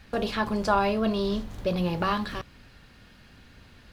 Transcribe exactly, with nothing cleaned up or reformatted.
สวัสดีค่ะคุณจอยวันนี้เป็นยังไงบ้างคะ